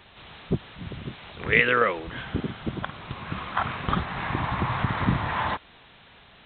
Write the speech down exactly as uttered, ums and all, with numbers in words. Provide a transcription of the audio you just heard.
It's the way of the road.